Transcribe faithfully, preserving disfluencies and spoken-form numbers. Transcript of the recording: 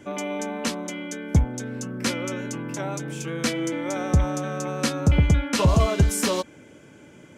couldn't capture us.